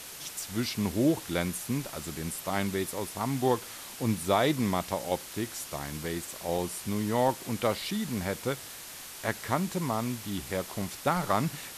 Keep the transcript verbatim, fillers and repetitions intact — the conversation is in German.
zwischen hochglänzend, also den Steinways aus Hamburg, und Seidenmatter-Optik, Steinways aus New York, unterschieden hätte, erkannte man die Herkunft daran,